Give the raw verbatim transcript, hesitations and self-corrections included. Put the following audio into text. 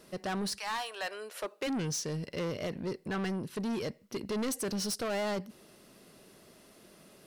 at der måske er en eller anden forbindelse, øh, at når man, fordi at det, det næste, der så står, er, at